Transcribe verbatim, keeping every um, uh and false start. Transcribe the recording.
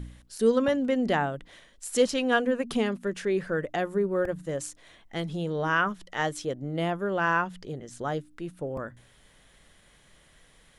Suleiman bin Daud, sitting under the camphor tree, heard every word of this, and he laughed as he had never laughed in his life before.